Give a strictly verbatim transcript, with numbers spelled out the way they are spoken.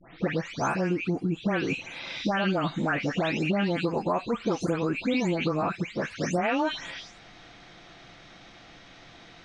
stvarali u Italiji. Naravno, najznačajniji deo njegovog opusa upravo i čini njegovo autorsko delo,